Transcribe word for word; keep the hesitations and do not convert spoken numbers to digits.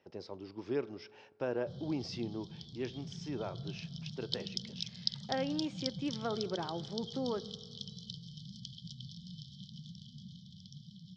Atenção dos governos para o ensino e as necessidades estratégicas. A iniciativa liberal voltou a...